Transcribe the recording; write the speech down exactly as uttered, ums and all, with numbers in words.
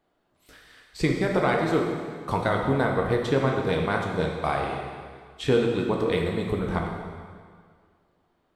สิ่งที่อันตรายที่สุดของการเป็นผู้นำประเภทเชื่อมั่นในตัวเองมากจนเกินไปเชื่อลึกๆว่าตัวเองนั้นมีคุณธรรม